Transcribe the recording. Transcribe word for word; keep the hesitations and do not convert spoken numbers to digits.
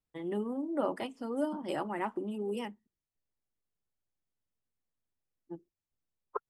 nướng đồ các thứ á, thì ở ngoài đó cũng vui á.